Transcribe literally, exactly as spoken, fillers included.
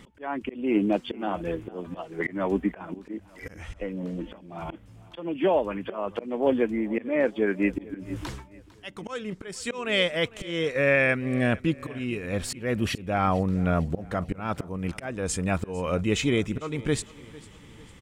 Anche lì in nazionale, se non sbaglio, perché ne ho avuti tanti. E, insomma, sono giovani, tra l'altro, hanno voglia di, di emergere, di, di, di, di Ecco, poi l'impressione è che ehm, Piccoli eh, si reduce da un buon campionato con il Cagliari, ha segnato dieci reti, però l'impressione